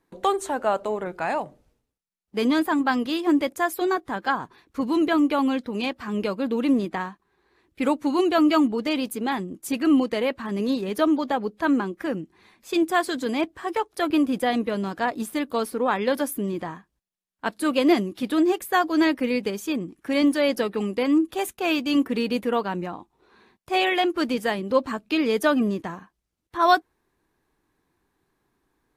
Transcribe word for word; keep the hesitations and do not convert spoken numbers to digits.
어떤 차가 떠오를까요? 내년 상반기 현대차 소나타가 부분 변경을 통해 반격을 노립니다. 비록 부분 변경 모델이지만 지금 모델의 반응이 예전보다 못한 만큼 신차 수준의 파격적인 디자인 변화가 있을 것으로 알려졌습니다. 앞쪽에는 기존 헥사고널 그릴 대신 그랜저에 적용된 캐스케이딩 그릴이 들어가며 테일램프 디자인도 바뀔 예정입니다. 파워